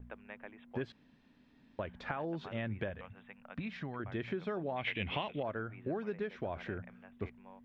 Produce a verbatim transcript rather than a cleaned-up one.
This like towels and bedding. Be sure dishes are washed in hot water or the dishwasher before